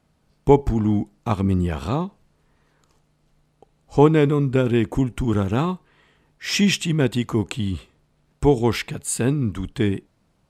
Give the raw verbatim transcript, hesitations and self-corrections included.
populu Armeniara, honen ondare kulturara sistematikoki poroskatzen dute